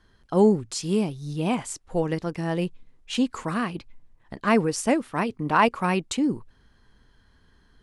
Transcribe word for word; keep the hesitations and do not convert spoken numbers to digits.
Oh dear, yes, poor little girlie. She cried, and I was so frightened I cried too.